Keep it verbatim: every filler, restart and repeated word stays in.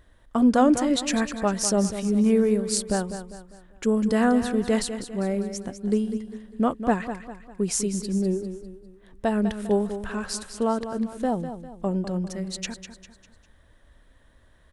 Andante is tracked by some funereal spell, drawn down through desperate ways that lead, not back, we seem to move, bound forth past flood and fell on Dante's track.